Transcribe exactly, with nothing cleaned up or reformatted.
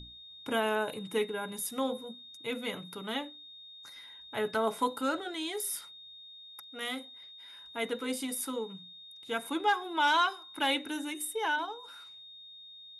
para integrar nesse novo evento, né? Aí eu tava focando nisso, né? Aí depois disso, já fui me arrumar para ir presencial.